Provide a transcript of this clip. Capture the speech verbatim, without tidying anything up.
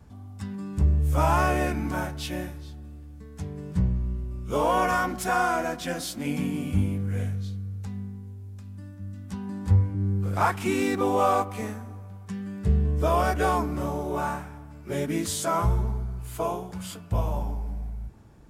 Fire in my chest, Lord, I'm tired, I just need rest. But I keep walking, though I don't know why. Maybe some folks are born